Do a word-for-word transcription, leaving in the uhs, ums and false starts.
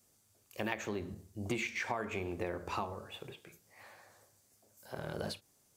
and actually discharging their power, so to speak. Uh, that's